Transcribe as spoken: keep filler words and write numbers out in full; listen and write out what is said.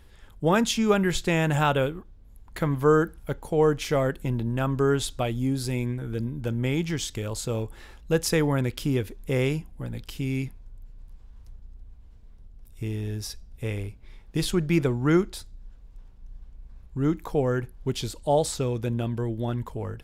Once you understand how to convert a chord chart into numbers by using the, the major scale, so let's say we're in the key of A, we're in the key is A. This would be the root, root chord, which is also the number one chord.